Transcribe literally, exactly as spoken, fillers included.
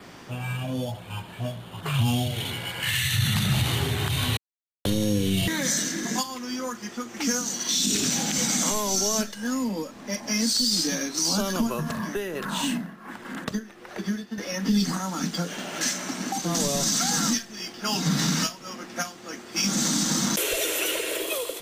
Oh, New York, you took the kill. Oh, what? No, A Anthony did. Son of a bitch. Dude, dude, it's an Anthony Carmine. Oh, well. Anthony killed him.